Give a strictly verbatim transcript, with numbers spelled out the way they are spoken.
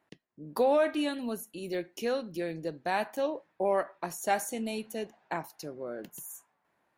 Gordion was either killed during the battle or assassinated afterwards.